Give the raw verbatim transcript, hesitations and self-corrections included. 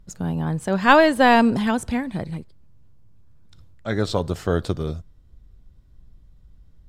what's going on. So how is um how's parenthood? I guess I'll defer to the